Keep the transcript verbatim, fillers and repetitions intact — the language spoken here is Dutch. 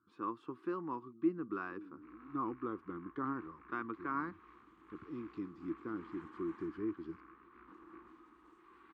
Zelfs zoveel mogelijk binnen blijven. Nou, blijf bij elkaar al. Bij elkaar? Ik heb één kind hier thuis, die heb ik voor de tv gezet.